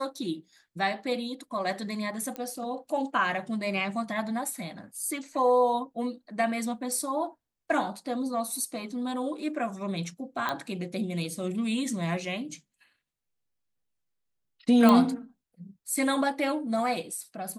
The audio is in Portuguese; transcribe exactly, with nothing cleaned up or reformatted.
aqui. Vai o perito, coleta o D N A dessa pessoa, compara com o D N A encontrado na cena. Se for um- da mesma pessoa, pronto, temos nosso suspeito número um e provavelmente culpado. Quem determina isso é o juiz, não é a gente. Sim. Pronto. Se não bateu, não é esse. Próxima